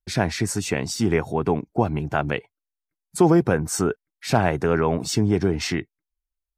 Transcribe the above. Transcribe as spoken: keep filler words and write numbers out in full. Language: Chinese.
善诗词选系列活动冠名单位。作为本次善爱德容星夜润饰，